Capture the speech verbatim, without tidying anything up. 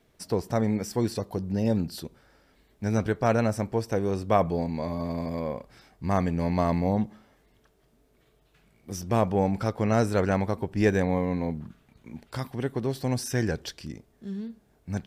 to stavim na svoju svakodnevnicu. Ne znam, prije par dana sam postavio s babom, uh, maminom mamom, s babom kako nazdravljamo, kako pijedemo, ono, kako bi rekao, dosta ono seljački. Mm-hmm. Znači,